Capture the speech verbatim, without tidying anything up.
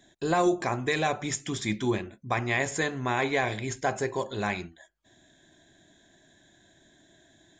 Lau kandela piztu zituen, baina ez zen mahaia argiztatzeko lain.